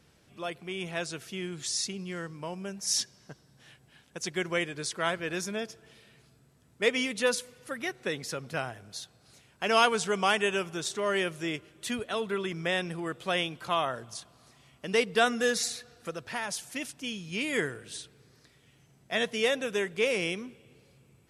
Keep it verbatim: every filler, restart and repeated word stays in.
like me, has a few senior moments. That's a good way to describe it, isn't it? Maybe you just forget things sometimes. I know I was reminded of the story of the two elderly men who were playing cards. And they'd done this for the past fifty years. And at the end of their game,